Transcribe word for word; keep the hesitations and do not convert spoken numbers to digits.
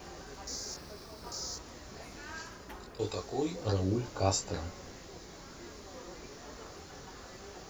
кто такой рауль кастро